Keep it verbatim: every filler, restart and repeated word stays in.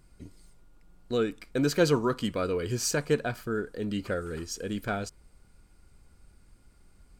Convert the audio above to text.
Like, and this guy's a rookie, by the way. His second effort IndyCar race, and he passed.